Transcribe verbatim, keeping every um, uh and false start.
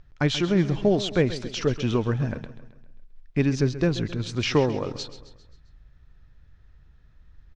I survey the whole space that stretches overhead. It is as desert as the shore was.